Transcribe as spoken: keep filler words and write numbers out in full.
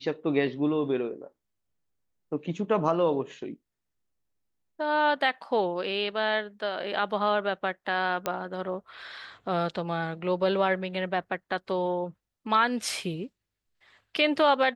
বিষাক্ত গ্যাসগুলোও বেরোয় না, তো কিছুটা ভালো অবশ্যই। তা দেখো, এবার দ- এই আবহাওয়ার ব্যাপারটা বা ধরো আহ, তোমার গ্লোবাল ওয়ার্মিং এর ব্যাপারটা তো মানছি, কিন্তু আবার